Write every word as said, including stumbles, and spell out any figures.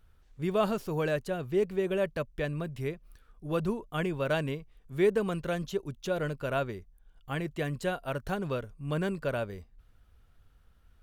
विवाह सोहळ्याच्या वेगवेगळ्या टप्प्यांमध्ये, वधू आणि वराने वेदमंत्रांचे उच्चारण करावे आणि त्यांच्या अर्थांवर मनन करावे.